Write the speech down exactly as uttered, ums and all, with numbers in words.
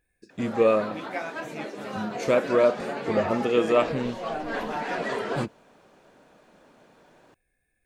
über Trap-Rap oder andere Sachen.